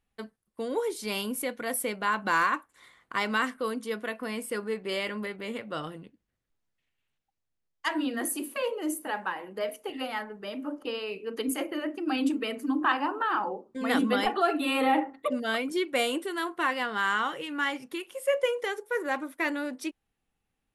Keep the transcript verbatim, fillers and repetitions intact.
com urgência pra ser babá. Aí marcou um dia pra conhecer o bebê, era um bebê reborn. A menina se fez nesse trabalho. Deve ter ganhado bem, porque eu tenho certeza que mãe de Bento não paga mal. Mãe Não, de Bento é mãe, blogueira. mãe de Bento não paga mal. E mais, o que que você tem tanto que fazer? Dá pra ficar no